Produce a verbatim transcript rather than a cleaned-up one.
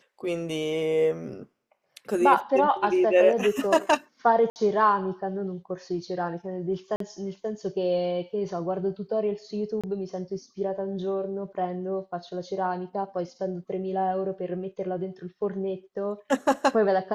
Quindi mm, così mi Ma fa però, sempre aspetta, ridere. lei ha detto fare ceramica, non un corso di ceramica, nel nel senso, nel senso che, che ne so, guardo tutorial su YouTube, mi sento ispirata un giorno, prendo, faccio la ceramica, poi spendo tremila euro per metterla dentro il fornetto, poi vado a